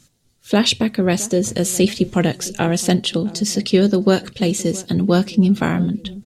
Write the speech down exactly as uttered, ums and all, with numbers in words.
Flashback arresters as safety products are essential to secure the workplaces and working environment.